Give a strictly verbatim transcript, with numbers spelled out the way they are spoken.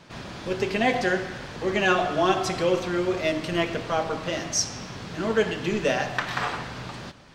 With the connector, we're going to want to go through and connect the proper pins. In order to do that,